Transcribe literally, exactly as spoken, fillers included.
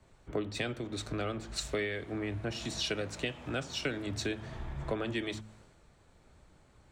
policjantów doskonalących swoje umiejętności strzeleckie na strzelnicy w Komendzie Miejskiej